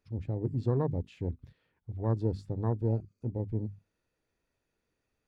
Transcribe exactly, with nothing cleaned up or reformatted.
musiały izolować się. Władze stanowe bowiem